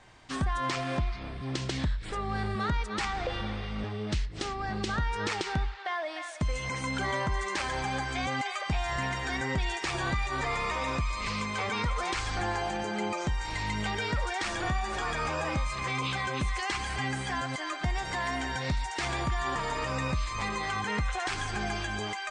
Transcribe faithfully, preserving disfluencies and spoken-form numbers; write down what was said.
For when my belly, for when my little belly speaks clear, there's air beneath my bed, and it whispers, and it whispers when I rest in him. Skirts and salt and vinegar, vinegar, and hover closely.